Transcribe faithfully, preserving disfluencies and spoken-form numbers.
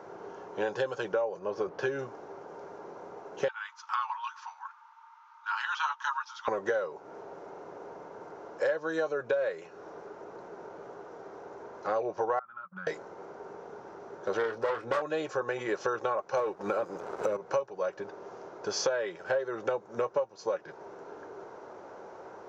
and Timothy Dolan. Those are the two candidates I would look for. Now here's how coverage is going to go. Every other day, I will provide an update. Because there's, there's no need for me, if there's not a pope, not a pope elected, to say, hey, there's no no pope selected.